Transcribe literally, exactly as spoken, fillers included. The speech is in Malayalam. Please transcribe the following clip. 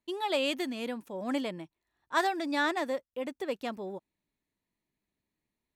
ഇങ്ങള് ഏത് നേരോം ഫോണിലെന്നെ, അതോണ്ട് ഞാനത് എടുത്ത് വെക്കാൻ പോവാ.